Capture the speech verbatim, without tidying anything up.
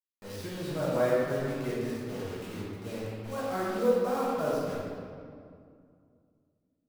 As soon as my wife heard me get this boy, she would think, "What are you about, husband?"